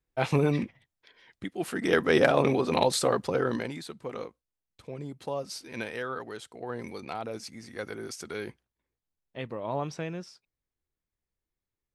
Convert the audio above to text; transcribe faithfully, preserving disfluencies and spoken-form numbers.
Allen, people forget Ray Allen was an all-star player, man. He used to put up twenty plus in an era where scoring was not as easy as it is today. Hey, bro, all I'm saying is